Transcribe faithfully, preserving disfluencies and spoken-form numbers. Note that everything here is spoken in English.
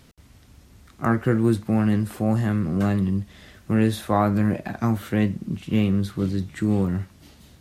Arkard was born in Fulham, London, where his father, Alfred James, was a jeweller.